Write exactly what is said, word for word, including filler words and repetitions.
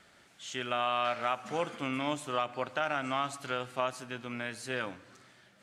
și la raportul nostru, raportarea noastră față de Dumnezeu.